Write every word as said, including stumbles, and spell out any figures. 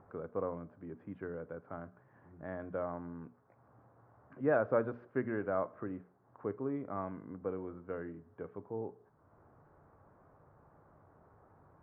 because I thought I wanted to be a teacher at that time. Mm-hmm. And um, yeah, so I just figured it out pretty quickly, um, but it was very difficult.